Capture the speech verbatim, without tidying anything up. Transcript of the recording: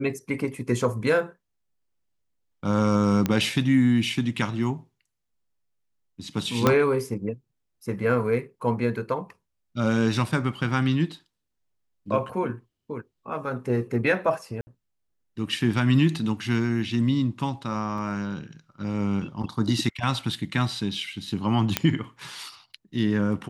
M'expliquer, tu t'échauffes bien? Euh, bah, je fais du, je fais du cardio, mais c'est pas suffisant. Oui, oui, c'est bien. C'est bien, oui. Combien de temps? Euh, j'en fais à peu près vingt minutes. Oh, Donc, cool, cool. Ah ben, t'es, t'es bien parti, hein. donc je fais vingt minutes. Donc, je, j'ai mis une pente à, euh, entre dix et quinze parce que quinze c'est, c'est vraiment dur. Et euh, pour